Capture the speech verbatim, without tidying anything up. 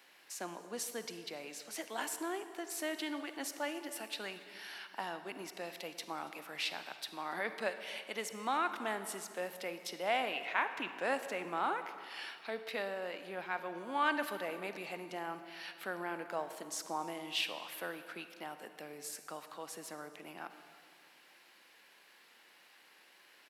some Whistler D Js. Was it last night that Surgeon and Witness played? It's actually uh, Whitney's birthday tomorrow. I'll give her a shout out tomorrow. But it is Mark Mance's birthday today. Happy birthday, Mark. Hope uh, you have a wonderful day. Maybe you're heading down for a round of golf in Squamish or Furry Creek now that those golf courses are opening up.